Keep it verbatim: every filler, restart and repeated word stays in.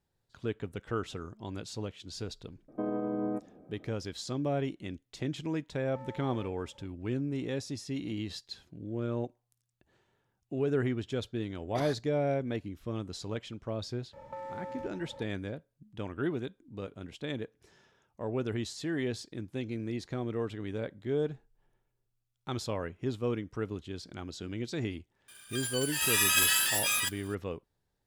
click of the cursor on that selection system. Because if somebody intentionally tabbed the Commodores to win the S E C East, well, whether he was just being a wise guy, making fun of the selection process, I could understand that. Don't agree with it, but understand it. Or whether he's serious in thinking these Commodores are going to be that good, I'm sorry, his voting privileges, and I'm assuming it's a he, his voting privileges ought to be revoked.